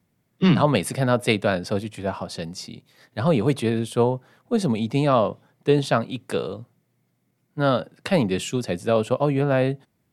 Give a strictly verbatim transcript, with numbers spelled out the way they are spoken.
嗯，然后每次看到这一段的时候就觉得好神奇，然后也会觉得说为什么一定要登上一格？那看你的书才知道说哦，原来